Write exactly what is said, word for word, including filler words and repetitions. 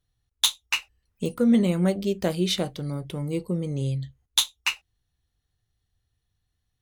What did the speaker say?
ikumi n'emwe giita ishatu notunga ikumi n'ina.